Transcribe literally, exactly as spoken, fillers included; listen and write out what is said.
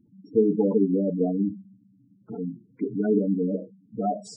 full body red line and get right under it. That's